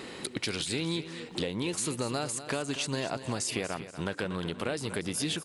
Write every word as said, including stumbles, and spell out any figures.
учреждений, для них создана сказочная атмосфера. Накануне праздника детишек